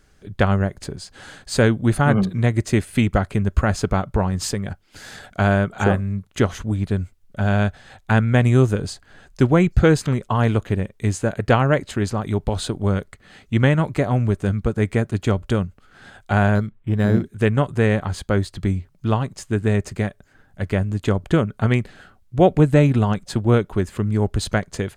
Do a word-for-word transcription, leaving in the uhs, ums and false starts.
directors. So we've had mm. negative feedback in the press about Bryan Singer um, sure. and Joss Whedon uh, and many others. The way personally I look at it is that a director is like your boss at work. You may not get on with them, but they get the job done. Um, you know, mm. they're not there, I suppose, to be liked. They're there to get, again, the job done. I mean, what were they like to work with from your perspective?